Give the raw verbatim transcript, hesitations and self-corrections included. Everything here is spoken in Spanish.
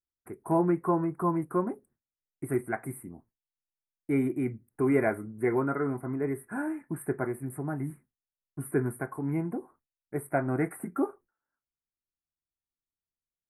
que come y come y come y come y soy flaquísimo. Y, y tuvieras, llegó a una reunión familiar y es, ay, usted parece un somalí, usted no está comiendo, está anoréxico.